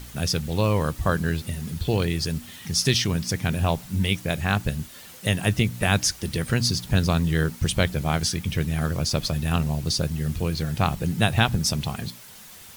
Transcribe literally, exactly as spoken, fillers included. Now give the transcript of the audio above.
I said below are partners and employees and constituents to kind of help make that happen. And I think that's the difference. It depends on your perspective. Obviously, you can turn the hourglass upside down and all of a sudden your employees are on top. And that happens sometimes.